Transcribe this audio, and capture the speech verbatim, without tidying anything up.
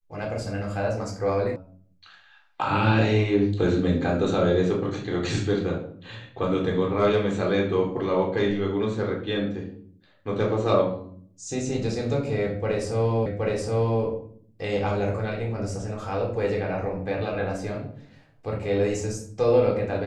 Una persona enojada es más probable. Ay, pues me encanta saber eso porque creo que es verdad. Cuando tengo rabia me sale de todo por la boca y luego uno se arrepiente. ¿No te ha pasado? Sí, sí, yo siento que por eso, por eso eh, hablar con alguien cuando estás enojado puede llegar a romper la relación, porque le dices todo lo que tal